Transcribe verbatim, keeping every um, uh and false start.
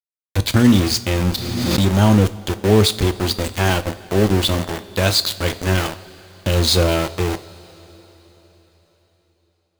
attorneys and the amount of divorce papers they have and folders on their desks right now is uh,